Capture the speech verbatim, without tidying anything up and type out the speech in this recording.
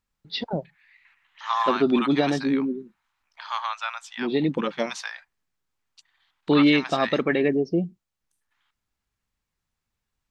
अच्छा, तब हाँ ये तो पूरा बिल्कुल जाना फेमस है चाहिए यो। मुझे। हाँ हाँ जाना चाहिए मुझे आपको, नहीं पूरा पता था। फेमस है। तो पूरा ये फेमस कहाँ है। पर पड़ेगा जैसे?